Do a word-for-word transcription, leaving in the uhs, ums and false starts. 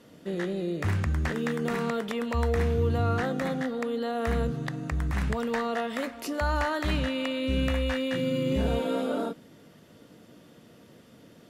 ينادي مولانا الولاد وانوار هتلالي